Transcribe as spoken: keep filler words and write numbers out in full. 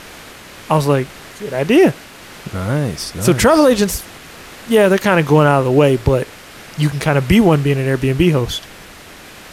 I was like, good idea. Nice, nice. So travel agents, yeah, they're kind of going out of the way, but you can kind of be one being an Airbnb host.